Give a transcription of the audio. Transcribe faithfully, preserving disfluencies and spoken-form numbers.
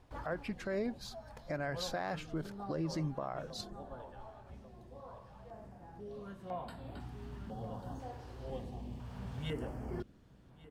architraves and are sashed with glazing bars.